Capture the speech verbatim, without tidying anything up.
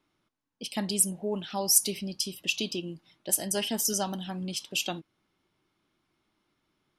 Ich kann diesem Hohen Haus definitiv bestätigen, dass ein solcher Zusammenhang nicht bestand.